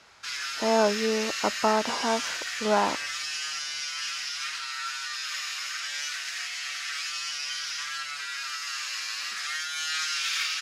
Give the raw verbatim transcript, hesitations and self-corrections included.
tell you about half run.